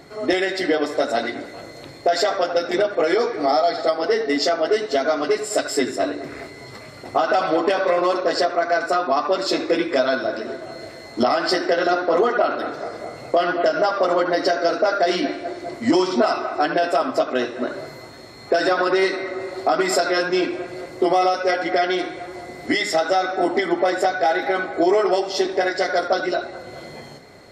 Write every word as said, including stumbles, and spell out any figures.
देण्याची व्यवस्था झाली. तशा पद्धतीने प्रयोग महाराष्ट्रामध्ये, देशामध्ये, जगामध्ये सक्सेस झाले. आता मोठ्या प्रमाणावर तशा प्रकारचा वापर शेतकरी करायला लागले. लहान शेतकऱ्याला परवडणार नाही, पण त्यांना परवडण्याच्या करता काही योजना आणण्याचा आमचा प्रयत्न आहे. त्याच्यामध्ये आम्ही सगळ्यांनी तुम्हाला त्या ठिकाणी वीस हजार कोटी रुपयाचा कार्यक्रम कोरडवाहू शेतकऱ्याच्या करता दिला.